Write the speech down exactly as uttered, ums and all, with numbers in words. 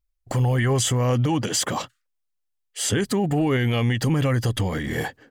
この様子はどうですか？正当防衛が認められたとはいえ、